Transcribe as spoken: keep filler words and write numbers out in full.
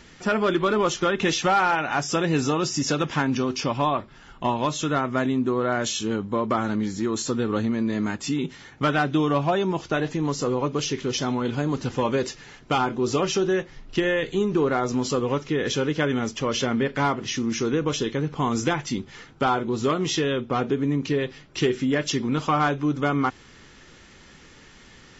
تر والیبال باشگاه کشور از سال هزار و سیصد و پنجاه و چهار آغاز شده اولین دورش با برنامه‌ریزی استاد ابراهیم نعمتی و در دوره‌های مختلفی مسابقات با شکل و شمایل‌های متفاوت برگزار شده که این دوره از مسابقات که اشاره کردیم از چهارشنبه قبل شروع شده با شرکت پانزده تیم برگزار میشه. بعد ببینیم که کیفیت چگونه خواهد بود و